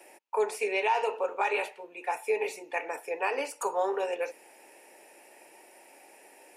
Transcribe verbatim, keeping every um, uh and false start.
considerado por varias publicaciones internacionales como uno de los